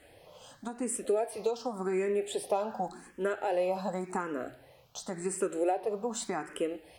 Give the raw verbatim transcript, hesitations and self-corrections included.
Do tej sytuacji doszło w rejonie przystanku na Alejach Rejtana. czterdziestodwulatek był świadkiem,